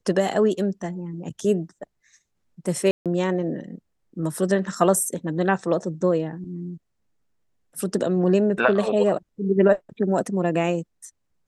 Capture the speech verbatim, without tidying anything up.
تبقى قوي امتى يعني؟ اكيد انت فاهم يعني ان المفروض ان احنا خلاص احنا بنلعب في الوقت الضايع يعني. المفروض تبقى ملم لا بكل هو حاجة، وأكيد دلوقتي وقت مراجعات.